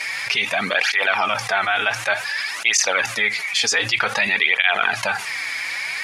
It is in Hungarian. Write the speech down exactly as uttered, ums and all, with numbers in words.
Két emberféle haladt el mellette, észrevették, és az egyik a tenyerére emelte.